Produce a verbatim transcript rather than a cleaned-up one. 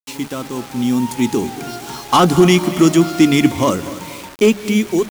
শীতাতপ নিয়ন্ত্রিত আধুনিক প্রযুক্তি নির্ভর একটি